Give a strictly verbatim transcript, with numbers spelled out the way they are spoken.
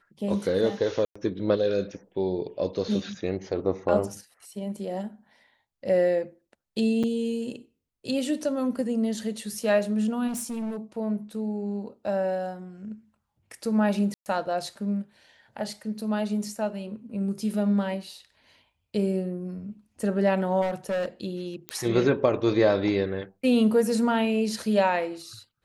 Que é Ok, ok, importante, faz tipo de maneira tipo sim, autossuficiente, de certa forma. autossuficiente, yeah. Eh, e e ajuda também um bocadinho nas redes sociais, mas não é assim o meu ponto, hum, que estou mais interessada. Acho que me acho que estou mais interessada e e motiva-me mais, hum, trabalhar na horta e Sim, perceber fazer parte do dia a dia, né? sim, coisas mais reais.